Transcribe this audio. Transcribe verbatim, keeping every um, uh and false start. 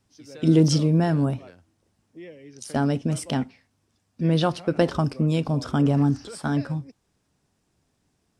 Il le dit lui-même, ouais. C'est un mec mesquin. Mais genre, tu peux pas être rancunier contre un gamin de cinq ans.